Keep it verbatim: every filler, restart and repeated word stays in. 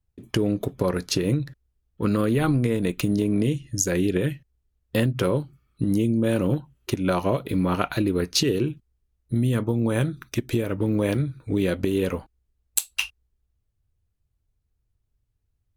tung kupoto ceng onongo yam ngene ki nying ni Zaire, ento nying meno kiloko i mwaka alip acel mia abongwen ki pyera abongwen wi abiro.